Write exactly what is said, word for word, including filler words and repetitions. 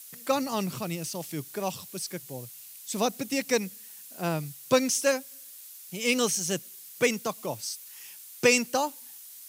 kan aangaan nie, is sal vir jou krag beskikbaar. So wat beteken um, Pinkster? In Engels is dit Pentecost. Penta